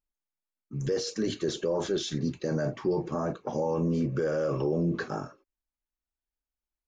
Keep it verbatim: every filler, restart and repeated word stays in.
Westlich des Dorfes liegt der Naturpark Horní Berounka.